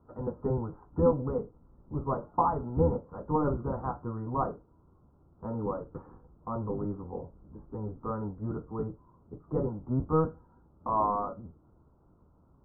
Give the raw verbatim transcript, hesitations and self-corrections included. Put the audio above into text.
and the thing was still lit. It was like five minutes. I thought I was going to have to relight. Anyway, unbelievable. This thing is burning beautifully. It's getting deeper. Uh,